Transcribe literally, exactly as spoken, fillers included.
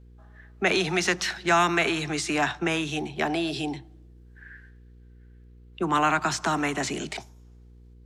Me ihmiset jaamme ihmisiä meihin ja niihin. Jumala rakastaa meitä silti.